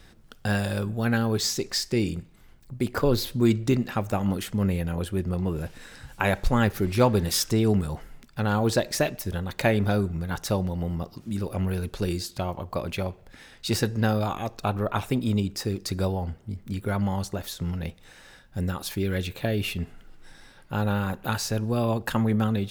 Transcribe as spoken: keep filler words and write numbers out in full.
uh, when I was sixteen, because we didn't have that much money and I was with my mother, I applied for a job in a steel mill and I was accepted, and I came home and I told my mum, look, I'm really pleased I've got a job. She said, no, I, I, I think you need to, to go on. Your grandma's left some money and that's for your education. And I, I said, well, can we manage?